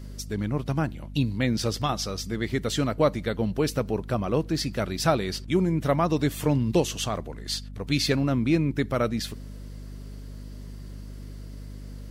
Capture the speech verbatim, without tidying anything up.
de menor tamaño, inmensas masas de vegetación acuática compuesta por camalotes y carrizales y un entramado de frondosos árboles propician un ambiente para disfrutar.